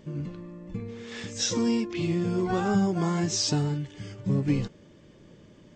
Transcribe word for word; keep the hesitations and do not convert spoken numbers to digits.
Sleep you well, my son, we'll be